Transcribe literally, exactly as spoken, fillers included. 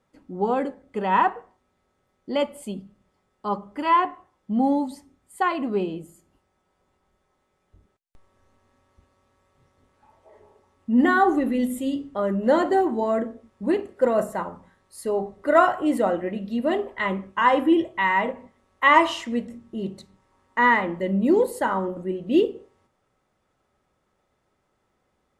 Word crab. Let's see. A crab moves sideways. Now we will see another word with cr sound. So cr is already given and I will add ash with it. And the new sound will be